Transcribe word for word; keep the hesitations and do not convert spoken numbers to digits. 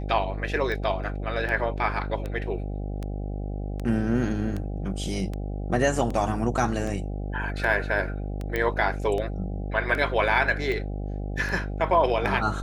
ติดต่อไม่ใช่โรคติดต่อนะมันเราจะใช้คำว่าพาหะก็คงไม่ถูกอืมอืมโอเคมันจะส่งต่อทางพันธุกรรมเลยอ่าใช่ใช่มีโอกาสสูงมันมันก็หัวล้านนะพี่ ถ้าพ่อหัวล้าน